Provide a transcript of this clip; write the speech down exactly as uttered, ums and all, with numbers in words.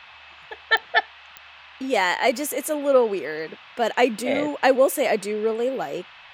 Yeah, I just, it's a little weird. But I do, it, I will say I do really like